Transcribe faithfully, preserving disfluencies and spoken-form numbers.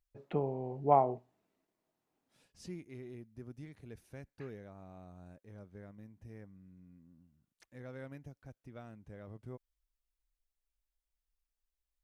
detto wow. Sì, e e devo dire che l'effetto era era veramente mhmm, era veramente accattivante, era proprio